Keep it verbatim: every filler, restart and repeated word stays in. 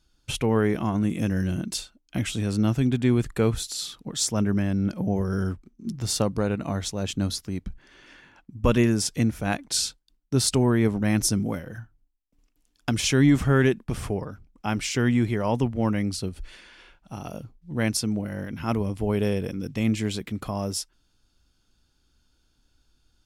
story on the internet actually has nothing to do with ghosts or Slenderman or the subreddit r slash no sleep, but it is in fact the story of ransomware. I'm sure you've heard it before. I'm sure you hear all the warnings of uh, ransomware and how to avoid it and the dangers it can cause.